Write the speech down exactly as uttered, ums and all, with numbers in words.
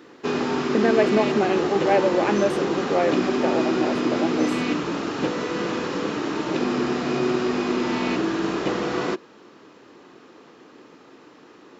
Und dann war ich noch mal in Uruguay, aber woanders in Uruguay und habe da auch noch mal auf dem Barajas.